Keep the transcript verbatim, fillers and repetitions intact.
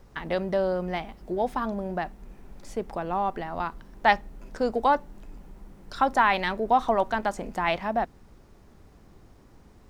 เดิมๆแหละกูก็ฟังมึงแบบสิบกว่ารอบแล้วอะแต่คือกูก็เข้าใจนะกูก็เคารพการตัดสินใจถ้าแบบ